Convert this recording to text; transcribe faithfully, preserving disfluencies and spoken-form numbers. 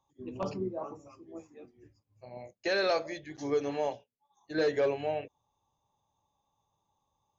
Quel est l'avis du Gouvernement? Il est également